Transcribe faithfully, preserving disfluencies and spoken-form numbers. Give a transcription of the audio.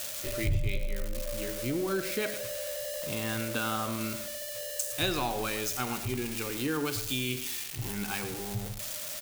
Appreciate your your viewership, and um, as always, I want you to enjoy your whiskey, and I will